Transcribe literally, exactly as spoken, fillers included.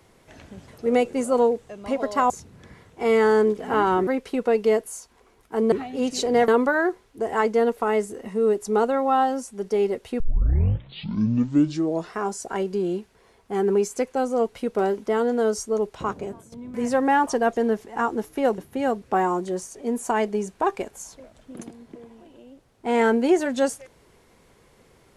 We make these little paper towels, and um, every pupa gets a, each and every number that identifies who its mother was, the date it pupa, individual house I D, and then we stick those little pupa down in those little pockets. These are mounted up in the out in the field, the field biologists inside these buckets, and these are just